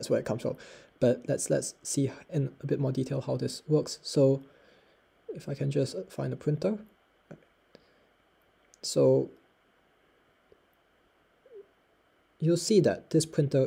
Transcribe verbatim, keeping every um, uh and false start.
that's where it comes from. But let's let's see in a bit more detail how this works. So if I can just find a printer. So you'll see that this printer